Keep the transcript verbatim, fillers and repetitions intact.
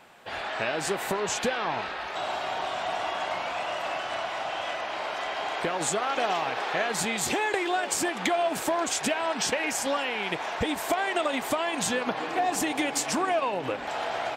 Has a first down. Calzada, as he's hit, he lets it go. First down, Chase Lane. He finally finds him as he gets drilled.